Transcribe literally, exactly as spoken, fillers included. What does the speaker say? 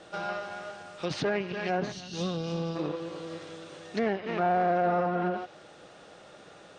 حسین است و نعمت